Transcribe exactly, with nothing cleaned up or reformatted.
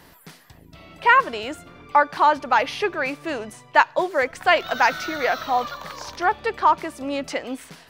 Cavities are caused by sugary foods that overexcite a bacteria called Streptococcus mutans,